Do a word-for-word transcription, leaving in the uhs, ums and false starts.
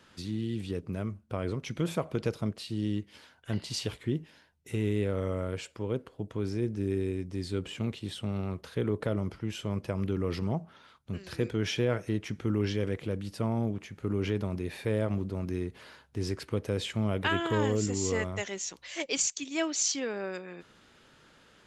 Asie, Vietnam, par exemple. Tu peux faire peut-être un petit, un petit circuit et euh, je pourrais te proposer des, des options qui sont très locales en plus en termes de logement, donc très Mhm. peu cher et tu peux loger avec l'habitant ou tu peux loger dans des fermes ou dans des, des exploitations Ah, agricoles ça ou c'est euh, intéressant. Est-ce qu'il y a aussi, euh,